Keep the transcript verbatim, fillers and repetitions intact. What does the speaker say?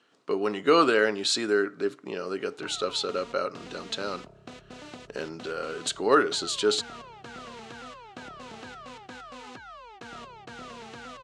But when you go there and you see their, they've, you know, they got their stuff set up out in downtown, and uh, it's gorgeous. It's just